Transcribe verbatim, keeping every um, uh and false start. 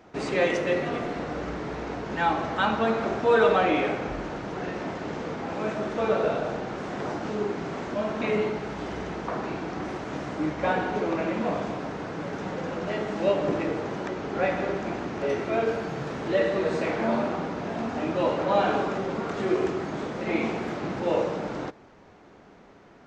Decía este, now I'm going to follow Maria. I'm going to follow her. Until you can't turn anymore. Then walk with the right foot the first, left foot the second one. And go one, two, three, four.